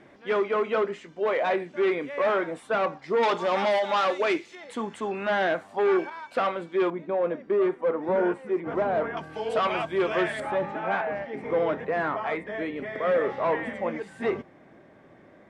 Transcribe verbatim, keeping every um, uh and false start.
Yo, yo, yo, this your boy Ice Billion Berg in South Georgia. I'm on my way. two two nine, fool. Thomasville, we doing it big for the Rose City rivalry. Thomasville versus Central High. It's going down. Ice Billion Berg, August twenty-sixth.